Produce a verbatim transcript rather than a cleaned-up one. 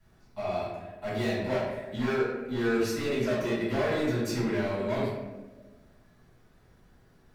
uh, again. But your your standings update: the Guardians are two and zero. The Monkeys